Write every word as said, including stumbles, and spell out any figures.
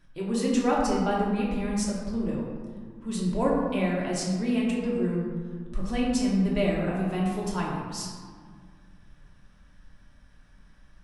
It was interrupted by the reappearance of Pluto, whose important air, as he re-entered the room, proclaimed him the bearer of eventful tidings.